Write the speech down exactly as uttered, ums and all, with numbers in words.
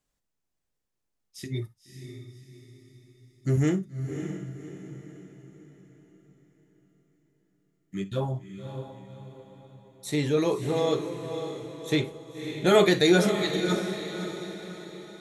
Sí. Ujú. Mirá vos. Sí, yo lo, yo, sí. No, no, que te iba a decir que yo